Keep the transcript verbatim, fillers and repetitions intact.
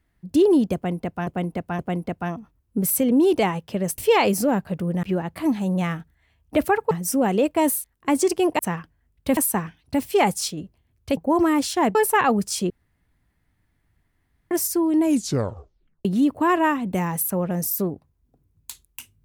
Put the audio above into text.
addini daban-daban, Musulmi da Kirista. Tafiya zuwa Kaduna biyu a kan hanya. Da farko zuwa Legas a jirgin ƙasa, tafiyarsa tafiya ce ta goma sha biyu za a wuce su Niger, yi Kwara da sauransu.